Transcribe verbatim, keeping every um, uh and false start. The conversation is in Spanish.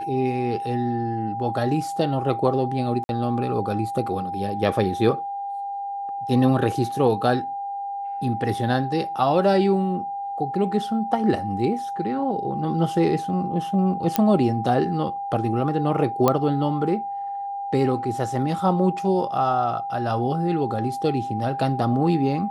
eh, el vocalista, no recuerdo bien ahorita el nombre del vocalista, que bueno, que ya, ya falleció, tiene un registro vocal impresionante. Ahora hay un, co- creo que es un tailandés, creo, o no, no sé, es un, es un, es un oriental, no, particularmente no recuerdo el nombre, pero que se asemeja mucho a, a la voz del vocalista original, canta muy bien.